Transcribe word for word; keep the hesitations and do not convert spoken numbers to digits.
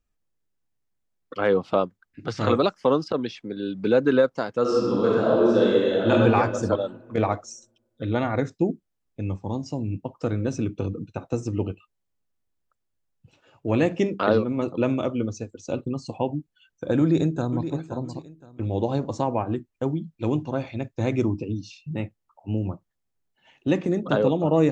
ايوه فاهم. بس خلي بالك فرنسا مش من البلاد اللي هي بتعتز بلغتها قوي زي لا المانيا بالعكس بقى، مثلا. بالعكس. اللي انا عرفته ان فرنسا من اكتر الناس اللي بتغ- بتعتز بلغتها. ولكن ايوه لما لما قبل ما اسافر سالت ناس صحابي، فقالوا لي انت لما تروح فرنسا الموضوع هيبقى صعب عليك قوي لو انت رايح هناك تهاجر وتعيش هناك عموما. لكن انت ايوه طالما فاهم. رايح